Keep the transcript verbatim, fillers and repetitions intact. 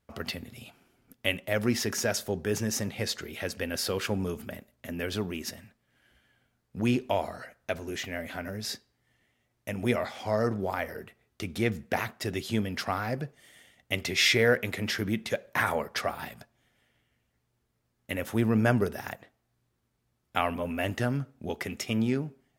opportunity. And every successful business in history has been a social movement, and there's a reason. We are evolutionary hunters, and we are hardwired to give back to the human tribe and to share and contribute to our tribe. And if we remember that, our momentum will continue